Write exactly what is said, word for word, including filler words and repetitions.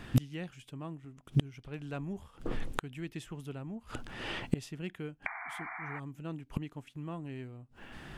Hier, justement, je, je parlais de l'amour, que Dieu était source de l'amour. Et c'est vrai que, ce, en venant du premier confinement, et, euh,